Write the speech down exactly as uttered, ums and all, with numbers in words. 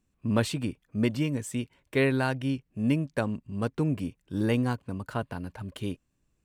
ꯃꯁꯤꯒꯤ ꯃꯤꯠꯌꯦꯡ ꯑꯁꯤ ꯀꯦꯔꯂꯥꯒꯤ ꯅꯤꯡꯇꯝ ꯃꯇꯨꯡꯒꯤ ꯂꯩꯉꯥꯛꯅ ꯃꯈꯥ ꯇꯥꯅ ꯊꯝꯈꯤ꯫